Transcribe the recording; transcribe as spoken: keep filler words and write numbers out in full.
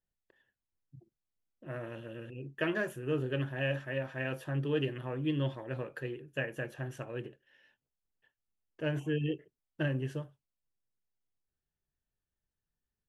呃，刚开始的时候可能还还要还要穿多一点，然后运动好了后可以再再穿少一点。但是，嗯、你说。